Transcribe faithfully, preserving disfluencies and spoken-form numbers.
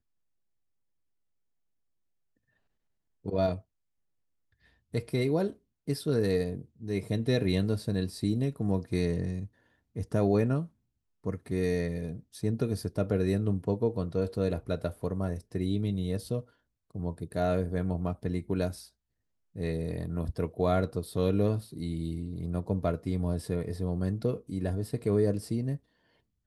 Wow. Es que igual eso de, de gente riéndose en el cine como que está bueno porque siento que se está perdiendo un poco con todo esto de las plataformas de streaming y eso, como que cada vez vemos más películas eh, en nuestro cuarto solos y, y no compartimos ese, ese momento y las veces que voy al cine